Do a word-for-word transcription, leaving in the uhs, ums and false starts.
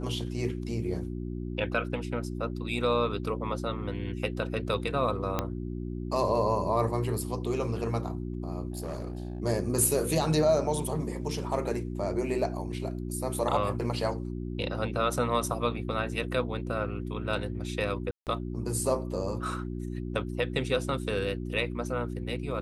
اتمشى كتير كتير يعني. يعني بتعرف تمشي مسافات طويلة، بتروحوا مثلا من حتة لحتة وكده ولا؟ اه اه اه اعرف امشي مسافات طويله من غير ما اتعب. آه، بس ما- بس في عندي بقى معظم صحابي ما بيحبوش الحركه دي، فبيقول لي لا او مش لا، بس انا بصراحه اه. بحب المشي قوي. يعني انت مثلا هو صاحبك بيكون عايز يركب وانت اللي تقول لا نتمشى او كده، صح؟ بالظبط اه. طب بتحب تمشي اصلا في التراك مثلا في النادي ولا؟